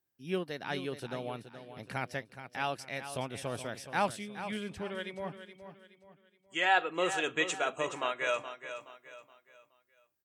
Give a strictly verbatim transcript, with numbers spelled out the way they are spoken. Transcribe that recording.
Yielded, I yield to no one. And contact Alex at Saundersaurus Rex. Alex, you using Twitter anymore? Yeah, but mostly to bitch about Pokemon Go.